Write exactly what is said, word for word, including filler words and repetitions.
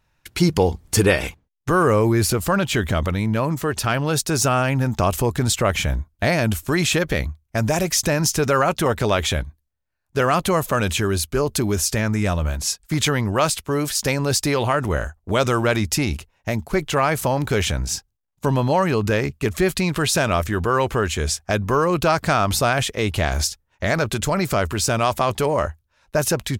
people today. Burrow is a furniture company known for timeless design and thoughtful construction, and free shipping, and that extends to their outdoor collection. Their outdoor furniture is built to withstand the elements, featuring rust-proof stainless steel hardware, weather-ready teak, and quick-dry foam cushions. For Memorial Day, get fifteen percent off your Burrow purchase at burrow dot com slash acast, and up to twenty-five percent off outdoor. That's up to